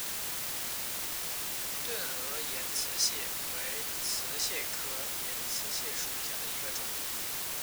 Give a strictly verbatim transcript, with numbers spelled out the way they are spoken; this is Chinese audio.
盾额岩瓷蟹为瓷蟹科岩瓷蟹属下的一个种。